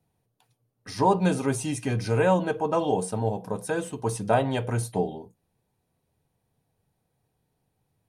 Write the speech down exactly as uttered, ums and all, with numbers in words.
Жодне з російських джерел не подало самого процесу посідання престолу.